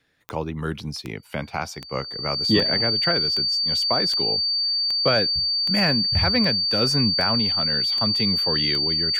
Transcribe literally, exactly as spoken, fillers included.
called Emergency, a fantastic book about this. Yeah. Like, I got to try this. It's, you know, spy school. But man, having a dozen bounty hunters hunting for you while you're